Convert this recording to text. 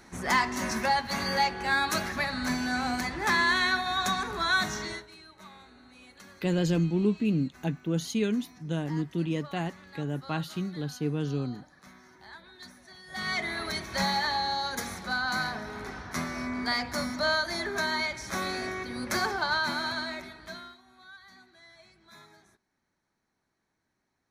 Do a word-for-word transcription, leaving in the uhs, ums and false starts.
I can drive it like I'm a criminal and I won't watch if you want me to... Que desenvolupin actuacions de notorietat que depassin la seva zona.